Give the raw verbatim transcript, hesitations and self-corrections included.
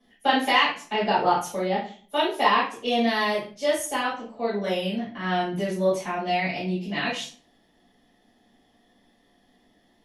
Fun fact, I've got lots for you. Fun fact, in uh, just south of Coeur d'Alene, um, there's a little town there, and you can actually